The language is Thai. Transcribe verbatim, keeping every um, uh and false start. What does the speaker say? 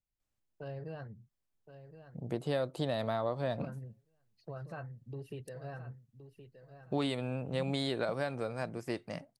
เคยเพื่อนเคยเพื่อนไปเที่ยวที่ไหนมาวะเพื่อนสวนสวนสัตว์ดุสิตเจอเพื่อนดุสิตเจอเพื่อนอุ้ยมันยังมีอยู่เหรอเพื่อนสวนสัตว์ดุสิตเนี่ย